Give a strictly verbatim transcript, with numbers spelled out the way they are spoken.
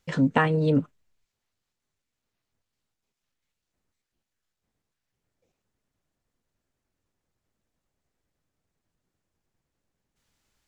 很单一嘛。